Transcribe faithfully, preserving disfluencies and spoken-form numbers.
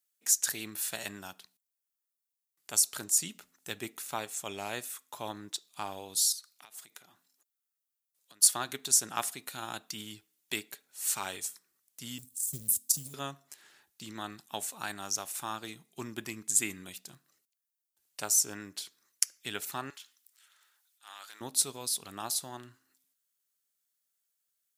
extrem verändert. Das Prinzip der Big Five for Life kommt aus Afrika. Und zwar gibt es in Afrika die Big Five, die fünf Tiere, die man auf einer Safari unbedingt sehen möchte. Das sind Elefant, Rhinoceros oder Nashorn,